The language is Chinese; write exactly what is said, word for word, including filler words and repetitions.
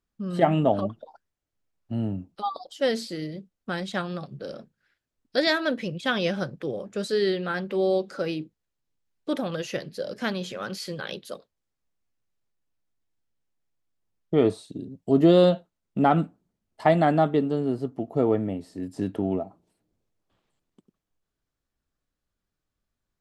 香嗯，好，浓。嗯，确实蛮香浓的，而且他们品相也很多，就是蛮多可以不同的选择，看你喜欢吃哪一种。确实，我觉得南台南那边真的是不愧为美食之都啦。